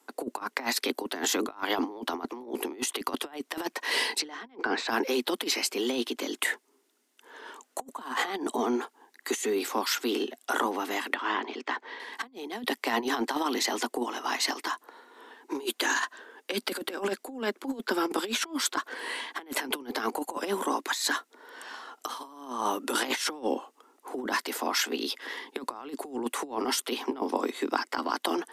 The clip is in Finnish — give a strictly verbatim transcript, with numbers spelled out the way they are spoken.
kuka käski, kuten Sugar ja muutamat muut mystikot väittävät, sillä hänen kanssaan ei totisesti leikitelty. Kuka hän on, kysyi Forcheville rouva Verdurinilta. Hän ei näytäkään ihan tavalliselta kuolevaiselta. Mitä? Ettekö te ole kuulleet puhuttavan Brichotsta? Hänethän tunnetaan koko Euroopassa. Ah, Brichot, huudahti Forcheville, joka oli kuullut huonosti, no voi hyvä tavaton.